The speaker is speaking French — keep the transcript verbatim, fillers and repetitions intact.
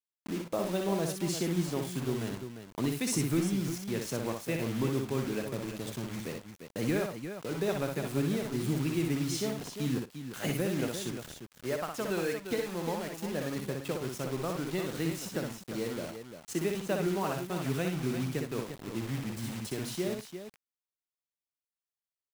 n'est pas vraiment la spécialiste dans ce domaine. En effet, c'est Venise qui a le savoir-faire et le monopole de la fabrication du verre. D'ailleurs, Colbert va faire venir des ouvriers vénitiens pour qu'ils révèlent leurs secrets. Et à partir de quel moment, Maxime, la manufacture de Saint-Gobain devient une réussite industrielle? C'est véritablement à la fin du règne de Louis quatorze, au début du dix-huitième siècle.